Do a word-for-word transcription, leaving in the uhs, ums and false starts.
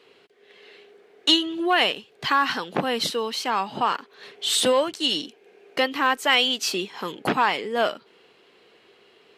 因为他很会说笑话，所以跟他在一起很快乐。